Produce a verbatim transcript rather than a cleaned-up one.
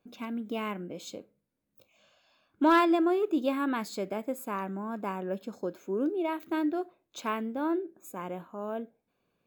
کمی گرم بشه. معلمای دیگه هم از شدت سرما در لاک خود فرو می رفتند و چندان سر حال